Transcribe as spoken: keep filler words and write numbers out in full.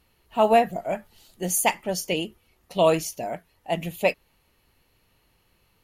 However, the sacristy, cloister and refectory